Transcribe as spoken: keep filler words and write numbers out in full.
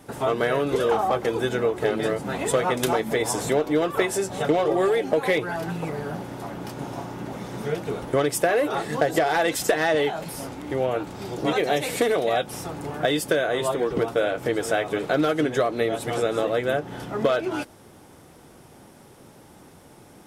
on my own little fucking digital camera so I can do my faces. You want you want faces? You want worried? Okay. You want ecstatic? I got ecstatic. You want? You, can, I, you know what? I used to I used to work with uh, famous actors. I'm not gonna drop names because I'm not like that, but.